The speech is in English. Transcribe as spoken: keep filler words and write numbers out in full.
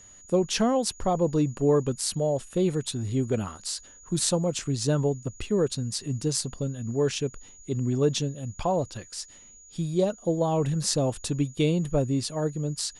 though Charles probably bore but small favor to the Huguenots, who so much resembled the Puritans in discipline and worship, in religion and politics, he yet allowed himself to be gained by these arguments